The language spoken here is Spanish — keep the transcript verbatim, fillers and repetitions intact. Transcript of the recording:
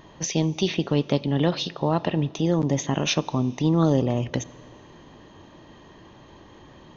científico y tecnológico ha permitido un desarrollo continuo de la especialidad.